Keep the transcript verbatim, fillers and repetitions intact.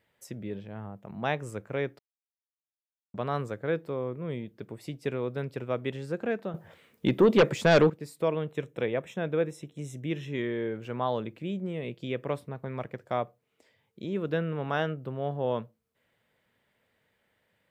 Ці біржі, ага, там Мекс закрито, Банан закрито, ну і типу всі тір один, тір два біржі закрито. І тут я починаю рухатись в сторону тір три. Я починаю дивитися якісь біржі вже мало ліквідні, які є просто на CoinMarketCap. І в один момент до мого